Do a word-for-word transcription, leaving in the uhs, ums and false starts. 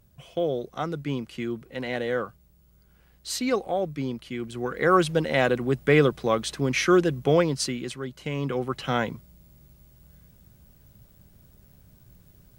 hole on the beam cube and add air. Seal all beam cubes where air has been added with bailer plugs to ensure that buoyancy is retained over time.